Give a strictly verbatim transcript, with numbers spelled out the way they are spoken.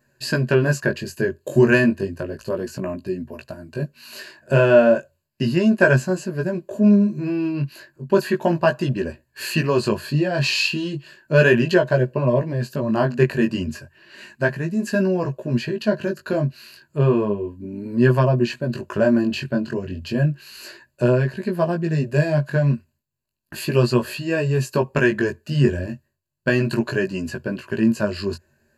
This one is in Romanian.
se întâlnesc aceste curente intelectuale extraordinar de importante. E interesant să vedem cum pot fi compatibile filozofia și religia, care până la urmă este un act de credință. Dar credință nu oricum. Și aici cred că e valabil și pentru Clement și pentru Origen. Cred că e valabilă ideea că filozofia este o pregătire pentru credință, pentru credința justă.